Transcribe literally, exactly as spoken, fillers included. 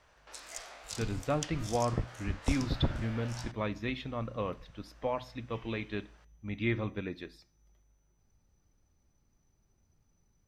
The resulting war reduced human civilization on Earth to sparsely populated medieval villages.